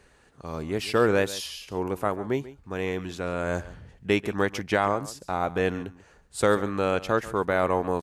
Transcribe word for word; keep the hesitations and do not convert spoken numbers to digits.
Uh, yes, sure, that's totally fine with me. My name is uh, Deacon Richard Johns. I've been serving the church for about almost